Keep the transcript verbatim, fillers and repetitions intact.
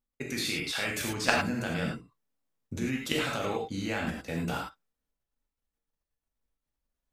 뜻이 잘 들어오지 않는다면 늙게 하다로 이해하면 된다.